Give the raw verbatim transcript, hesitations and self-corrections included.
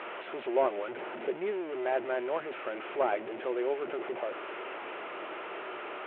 This was a long one, but neither the madman nor his friend flagged until they overtook the party.